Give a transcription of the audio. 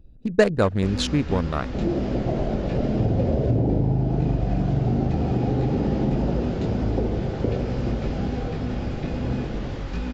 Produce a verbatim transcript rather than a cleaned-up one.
He begged of me in the street one night.